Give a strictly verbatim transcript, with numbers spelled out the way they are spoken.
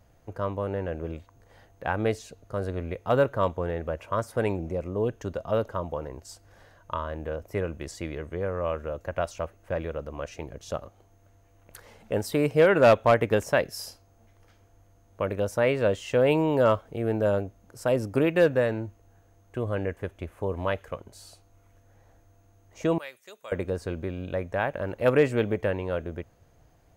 component and will damage consequently other component by transferring their load to the other components, and uh, there will be severe wear or uh, catastrophic failure of the machine itself. And see here the particle size, particle size are showing uh, even the size greater than two hundred fifty-four microns. Few, few particles will be like that, and average will be turning out to be